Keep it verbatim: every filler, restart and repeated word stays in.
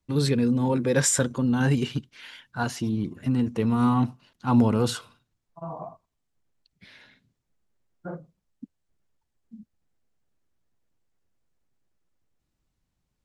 solución es no volver a estar con nadie, así en el tema amoroso.